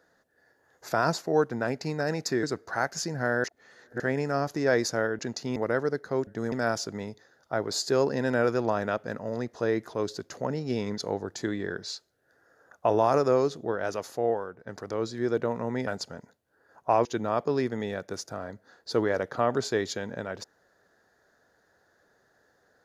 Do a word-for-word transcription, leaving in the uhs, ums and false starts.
Fast forward to nineteen ninety-two, years of practicing hard, training off the ice hard, Argentine, whatever the coach was doing mass of me, I was still in and out of the lineup and only played close to twenty games over two years. A lot of those were as a forward, and for those of you that don't know me, defenseman. Oz did not believe in me at this time, so we had a conversation, and I just